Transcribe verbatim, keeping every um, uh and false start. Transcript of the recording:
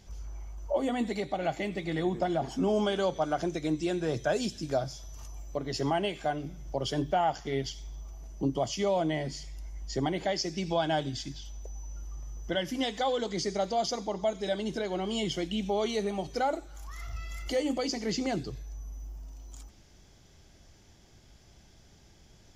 Obviamente que es para la gente que le gustan los números, para la gente que entiende de estadísticas, porque se manejan porcentajes, puntuaciones, se maneja ese tipo de análisis. Pero al fin y al cabo lo que se trató de hacer por parte de la ministra de Economía y su equipo hoy es demostrar que hay un país en crecimiento.